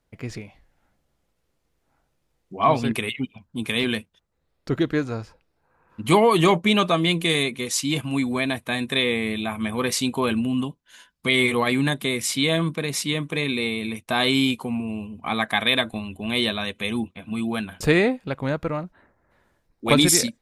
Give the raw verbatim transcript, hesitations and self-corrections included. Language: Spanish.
Que sí. No Wow, sé, increíble, increíble. ¿tú qué piensas? Yo, yo opino también que, que sí es muy buena, está entre las mejores cinco del mundo, pero hay una que siempre, siempre le, le está ahí como a la carrera con, con ella, la de Perú, es muy buena. ¿Sí? ¿La comida peruana? ¿Cuál sería, Buenísima.